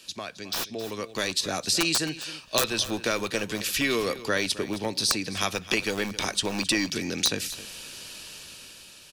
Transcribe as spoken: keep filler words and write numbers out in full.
might bring smaller upgrades throughout the season. Others will go, we're going to bring fewer upgrades, but we want to see them have a bigger impact when we do bring them. So